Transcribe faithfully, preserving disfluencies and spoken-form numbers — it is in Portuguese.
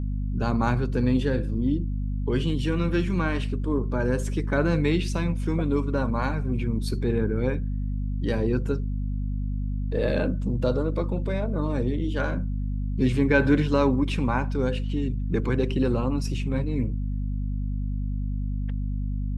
Da Marvel também já vi. Hoje em dia eu não vejo mais, que, pô, parece que cada mês sai um filme novo da Marvel, de um super-herói. E aí eu tô. É, não tá dando pra acompanhar, não. Aí já. Os Vingadores lá, o Ultimato, eu acho que depois daquele lá eu não assisti mais nenhum.